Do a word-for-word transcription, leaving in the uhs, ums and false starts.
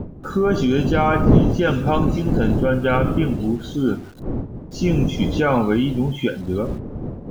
科学家及健康精神专家并不视性取向为一种选择。